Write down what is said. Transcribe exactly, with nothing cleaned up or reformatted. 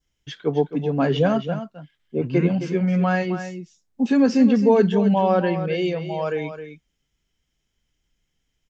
que eu vou pedir uma janta. Eu queria um filme mais... Um filme assim de boa, de uma hora e meia, uma hora e